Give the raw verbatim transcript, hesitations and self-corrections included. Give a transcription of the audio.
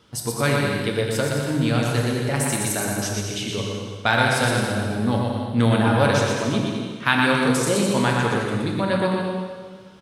پس با کاری دارید که وبسایتتون نیاز داره یه دستی به سرموش بکشید و برای سال نو نو نوارش کنید، همیار توسعه کمک رو بهتون میکنه و